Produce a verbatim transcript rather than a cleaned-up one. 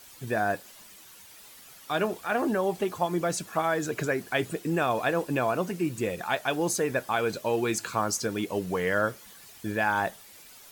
that I don't I don't know if they caught me by surprise, because I, I no, I don't no, I don't think they did. I, I will say that I was always constantly aware that